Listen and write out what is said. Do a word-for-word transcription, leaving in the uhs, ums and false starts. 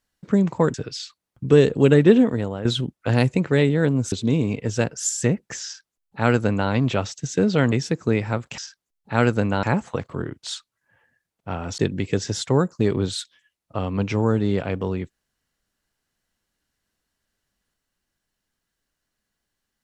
Supreme Court is. But what I didn't realize, and I think, Ray, you're in this as me, is that six out of the nine justices are basically have out of the nine Catholic roots. Uh, because historically it was a majority, I believe.